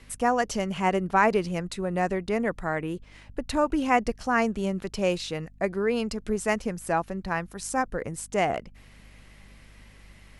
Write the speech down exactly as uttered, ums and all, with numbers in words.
Skeleton had invited him to another dinner party, but Toby had declined the invitation, agreeing to present himself in time for supper instead.